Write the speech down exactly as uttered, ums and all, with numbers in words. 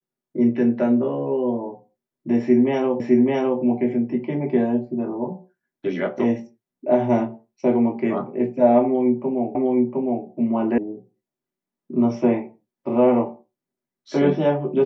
intentando decirme algo, decirme algo, como que sentí que me quería decir algo. El gato. Es, ajá, o sea, como que Ah, estaba muy como, muy como, como alerta, no sé, raro. Pero yo sí. seguía, yo